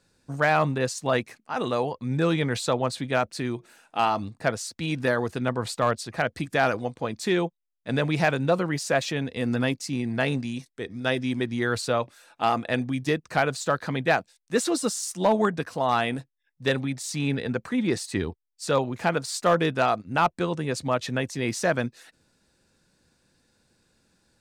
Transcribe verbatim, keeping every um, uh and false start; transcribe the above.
round this, like, I don't know, a million or so once we got to um, kind of speed there with the number of starts. It kind of peaked out at one point two. And then we had another recession in the nineteen ninety, ninety mid-year or so, um, and we did kind of start coming down. This was a slower decline than we'd seen in the previous two. So we kind of started um, not building as much in nineteen eighty-seven.